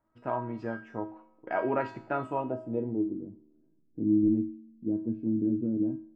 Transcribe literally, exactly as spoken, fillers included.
Vakit almayacak çok. Ya uğraştıktan sonra da sinirim bozuluyor. Benim yemek yaklaşımım biraz öyle.